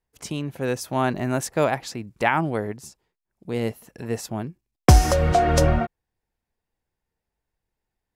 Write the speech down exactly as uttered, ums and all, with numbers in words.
fifteen for this one, and let's go actually downwards with this one.